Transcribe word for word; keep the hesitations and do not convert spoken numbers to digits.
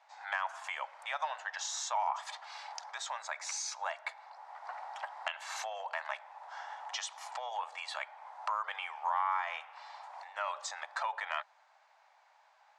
mouthfeel. The other ones were just soft. This one's like slick and full and like just full of these like bourbony rye notes and the coconut.